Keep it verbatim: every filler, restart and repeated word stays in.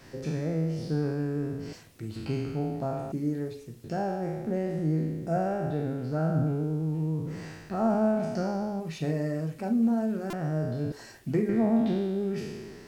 Pisquei compartir este plezier adeus à nous. Partons, chers camarades, buvons tous